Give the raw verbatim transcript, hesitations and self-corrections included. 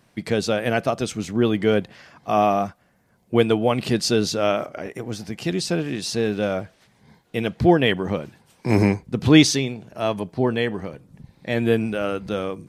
because, uh, and I thought this was really good. Uh, when the one kid says, uh, it was it the kid who said it? He said, uh, in a poor neighborhood, mm-hmm. the policing of a poor neighborhood. And then uh, the